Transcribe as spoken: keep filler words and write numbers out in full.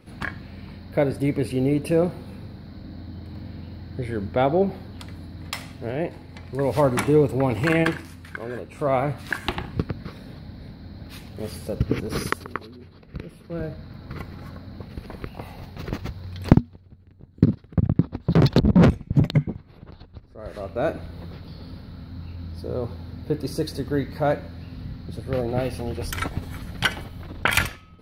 Cut as deep as you need to. Here's your bevel. All right, a little hard to do with one hand. I'm gonna try. Let's set this this way. Sorry about that. So fifty-six degree cut, which is really nice, and you just